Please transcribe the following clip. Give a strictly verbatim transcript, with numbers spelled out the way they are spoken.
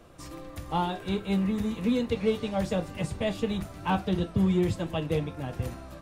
uh, in, in really reintegrating ourselves, especially after the two years ng pandemic natin.